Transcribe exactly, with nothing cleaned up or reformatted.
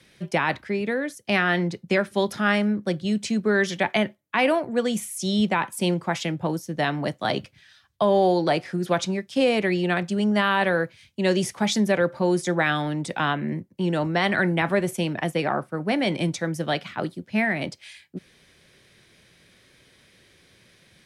dad creators and they're full-time like YouTubers. Or, and I don't really see that same question posed to them with like, oh, like who's watching your kid? Are you not doing that? Or, you know, these questions that are posed around, um, you know, men are never the same as they are for women in terms of like how you parent.